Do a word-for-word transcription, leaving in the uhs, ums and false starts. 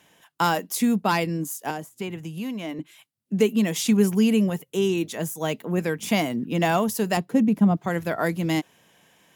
uh, to Biden's uh, State of the Union, that, you know, she was leading with age as like with her chin, you know, so that could become a part of their argument.